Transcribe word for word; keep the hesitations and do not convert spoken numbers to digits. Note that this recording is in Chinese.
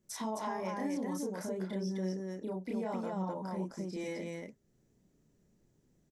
超爱，但是我是可以，就是有必要的话，我可以直接